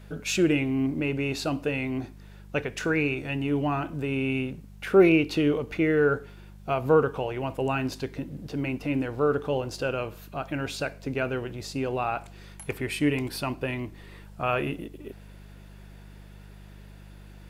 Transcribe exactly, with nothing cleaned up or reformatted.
Shooting maybe something like a tree, and you want the tree to appear uh, vertical. You want the lines to, to maintain their vertical instead of uh, intersect together, what you see a lot if you're shooting something. Uh,